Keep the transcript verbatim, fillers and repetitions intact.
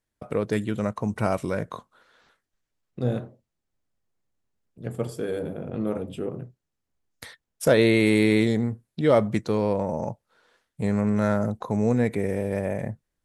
però ti aiutano a comprarle, ecco. Eh, e forse hanno ragione. Sai, io abito in un comune che